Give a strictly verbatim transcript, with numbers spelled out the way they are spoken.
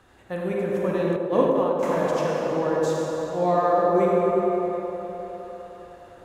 And we can put in low contrast checkerboards, or we